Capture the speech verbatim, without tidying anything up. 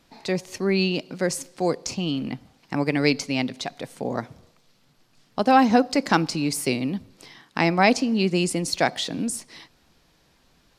chapter three, verse fourteen, and we're going to read to the end of chapter four. Although I hope to come to you soon, I am writing you these instructions